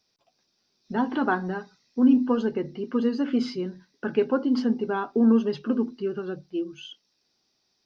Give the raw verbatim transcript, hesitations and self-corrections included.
D'altra banda, un impost d'aquest tipus és eficient perquè pot incentivar un ús més productiu dels actius.